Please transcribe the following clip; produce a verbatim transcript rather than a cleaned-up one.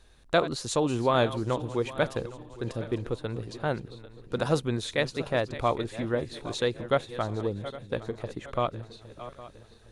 Doubtless the soldiers' wives would not have wished better than to have been put under his hands, but the husbands scarcely cared to part with a few race for the sake of gratifying the whims of their coquettish partners.